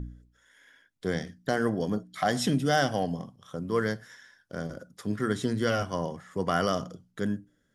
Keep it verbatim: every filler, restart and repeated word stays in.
对，但是我们谈兴趣爱好嘛，很多人呃从事的兴趣爱好，说白了跟